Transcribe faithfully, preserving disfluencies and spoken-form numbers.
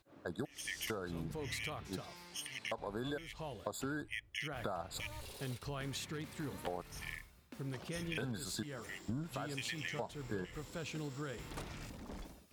regioner i et op og vælge og søge der and climb straight through from the canyon of the Sierra. G M C trucks are built professional grade.